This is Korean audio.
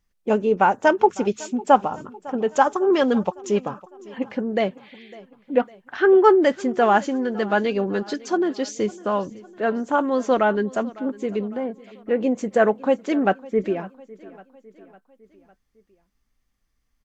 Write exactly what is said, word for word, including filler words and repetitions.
여기 막 짬뽕집이 진짜 많아. 근데 짜장면은 먹지 마. 근데 몇, 한 군데 진짜 맛있는데 만약에 오면 추천해 줄 수 있어. 면사무소라는 짬뽕집인데 여긴 진짜 로컬 찐 맛집이야.